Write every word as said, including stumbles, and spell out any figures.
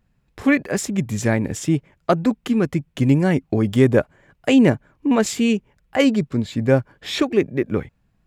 ꯐꯨꯔꯤꯠ ꯑꯁꯤꯒꯤ ꯗꯤꯖꯥꯏꯟ ꯑꯁꯤ ꯑꯗꯨꯛꯀꯤ ꯃꯇꯤꯛ ꯀꯤꯅꯤꯡꯉꯥꯏ ꯑꯣꯏꯒꯦꯗ ꯑꯩꯅ ꯃꯁꯤ ꯑꯩꯒꯤ ꯄꯨꯟꯁꯤꯗ ꯁꯨꯛꯂꯤꯠ-ꯂꯤꯠꯂꯣꯏ꯫